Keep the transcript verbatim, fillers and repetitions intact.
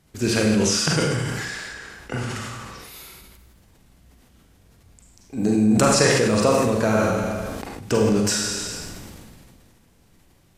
Er zijn wat... dat zeg je, en als dat in elkaar toont het